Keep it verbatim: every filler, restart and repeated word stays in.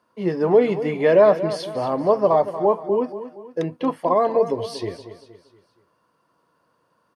Yid-wen i d-iggar ad temsefhameḍ ɣef wakud n tuffɣa n uḍebsi.